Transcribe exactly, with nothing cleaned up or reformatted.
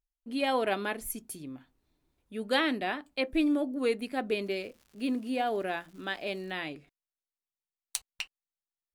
gi aora mar sitima. Uganda e piny mogwedhi ka bende gin gi aora ma en Nile.